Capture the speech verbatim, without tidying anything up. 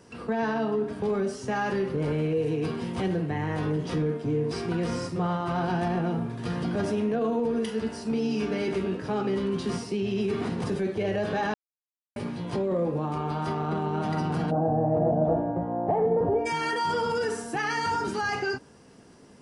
Crowd for a Saturday, and the manager gives me a smile, 'cause he knows that it's me they've been coming to see, to forget about for a while. And the piano sounds like a